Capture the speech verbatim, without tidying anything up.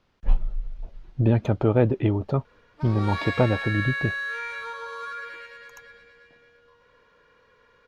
Bien qu'un peu raide et hautain, il ne manquait pas d'affabilité.